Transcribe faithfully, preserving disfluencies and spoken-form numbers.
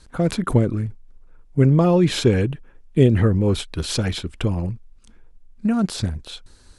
Consequently, when Molly said, in her most decisive tone, "Nonsense,"